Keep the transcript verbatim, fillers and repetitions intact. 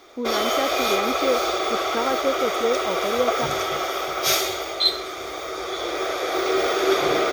फुलांच्या तुऱ्यांचेर उत्सवाच्यो कसल्योय ऑफरी आसा?